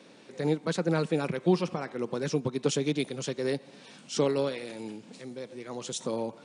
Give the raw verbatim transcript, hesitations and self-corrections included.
Tener, vais a tener al final recursos para que lo podáis un poquito seguir y que no se quede solo en, en ver, digamos, esto